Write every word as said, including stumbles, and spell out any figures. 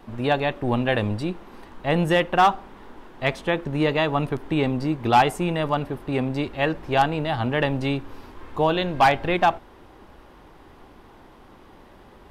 दिया गया two hundred M G, एनजेट्रा extract दिया गया है one fifty M G, glycine है one fifty M G, L theanine है हंड्रेड एम जी, कोलिन बाइट्रेट आप